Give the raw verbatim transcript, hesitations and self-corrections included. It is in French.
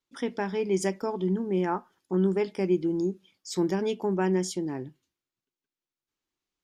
préparer les accords de Nouméa en Nouvelle-Calédonie, son dernier combat national.